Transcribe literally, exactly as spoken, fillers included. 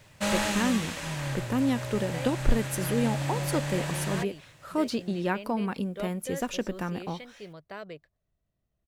Pytania, pytania, które doprecyzują, o co tej osobie chodzi i jaką ma intencję. Zawsze pytamy o